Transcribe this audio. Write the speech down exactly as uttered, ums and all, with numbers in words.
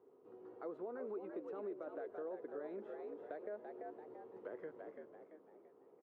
I was wondering what you could tell me about that girl at the Grange, Becca? Becca? Becca? Becca?